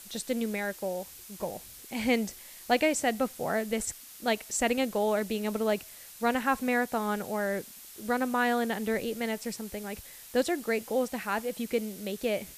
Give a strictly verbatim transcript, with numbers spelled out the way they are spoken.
just a numerical goal. And like I said before, this like setting a goal or being able to like run a half marathon or run a mile in under eight minutes or something, like those are great goals to have if you can make it